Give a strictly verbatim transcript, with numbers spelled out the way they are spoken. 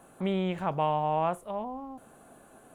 มีค่ะบอสโอ้